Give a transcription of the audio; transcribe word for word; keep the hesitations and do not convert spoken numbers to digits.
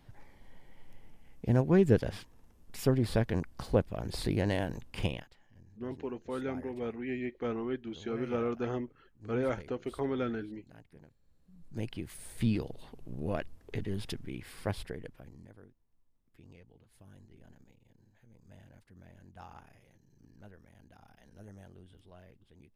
in a way that a thirty-second clip on C N N can't. من پروفایلم رو بر روی یک برنامه دوستیابی قرار دهم برای اهداف کاملا علمی. Make you feel what it is to be frustrated by never being able to find the enemy and having man after man die and another man die and another man lose his legs and you